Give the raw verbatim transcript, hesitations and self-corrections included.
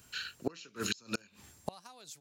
worship every Sunday. Well, how is